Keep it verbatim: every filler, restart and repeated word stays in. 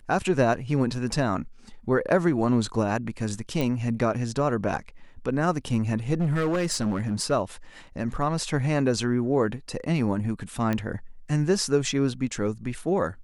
After that, he went to the town, where everyone was glad because the king had got his daughter back. But now the king had hidden her away somewhere himself, and promised her hand as a reward to anyone who could find her, and this though she was betrothed before.